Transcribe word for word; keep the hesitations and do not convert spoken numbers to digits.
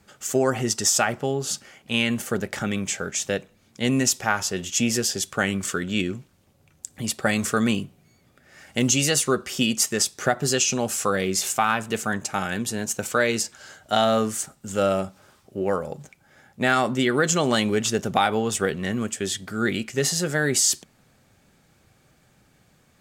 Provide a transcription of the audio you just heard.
for his disciples and for the coming church, that in this passage, Jesus is praying for you. He's praying for me. And Jesus repeats this prepositional phrase five different times, and it's the phrase of the world. Now, the original language that the Bible was written in, which was Greek, this is a very sp-